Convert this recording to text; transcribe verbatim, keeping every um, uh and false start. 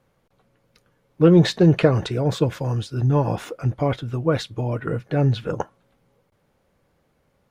Livingston County also forms the north and part of the west border of Dansville.